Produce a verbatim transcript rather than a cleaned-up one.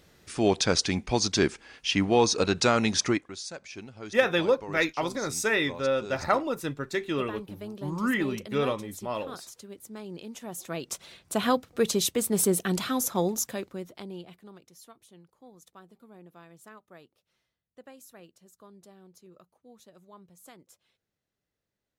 Before testing positive, she was at a Downing Street reception hosted yeah, they by look. Boris I was going to say the the helmets in particular look really good on these models. To its main interest rate to help British businesses and households cope with any economic disruption caused by the coronavirus outbreak. The base rate has gone down to a quarter of one percent.